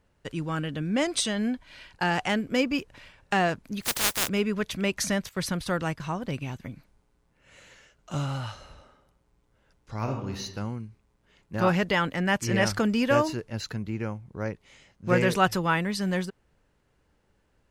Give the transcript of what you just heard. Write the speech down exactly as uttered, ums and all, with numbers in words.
that you wanted to mention, uh, and maybe uh, you could talk about maybe which makes sense for some sort of like a holiday gathering. Uh, probably Stone. Now, go ahead down, and that's yeah, in Escondido? That's Escondido, right. Where they, there's lots of wineries, and there's...